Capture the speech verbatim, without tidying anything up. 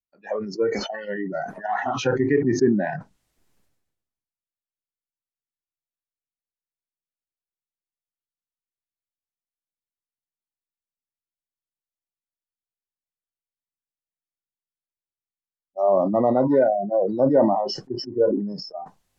دي بالنسبه لي كانت حاجه غريبه يعني يعني شككتني سنه يعني. اه انما ناديه، ناديه ما شكتش فيها بالناس.